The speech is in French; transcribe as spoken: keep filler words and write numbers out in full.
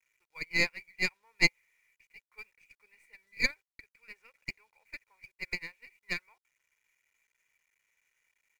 se voyait régulièrement, mais je les con- je connaissais mieux que tous les autres. Et donc, en fait, quand je déménageais, finalement,